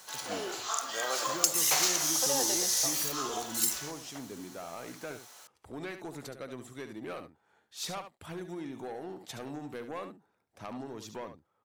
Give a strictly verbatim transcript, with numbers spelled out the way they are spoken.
그래야 되겠어. 여러분들이 채워주시면 됩니다. 일단 보낼 곳을 잠깐 좀 소개해드리면 샵 팔구일공 장문 백 원 단문 오십 원